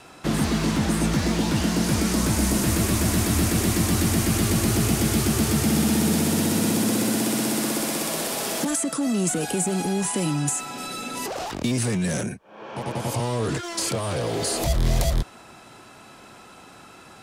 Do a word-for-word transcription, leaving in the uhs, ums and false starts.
Classical music is in all things, even in hard styles.